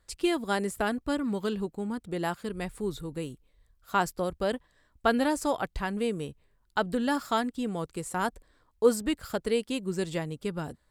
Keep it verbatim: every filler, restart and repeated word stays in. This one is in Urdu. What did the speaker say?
کہ افغانستان پر مغل حکومت بالآخر محفوظ ہو گئی، خاص طور پر پندرہ سو اٹھانوے میں عبداللہ خان کی موت کے ساتھ ازبک خطرے کے گزر جانے کے بعد۔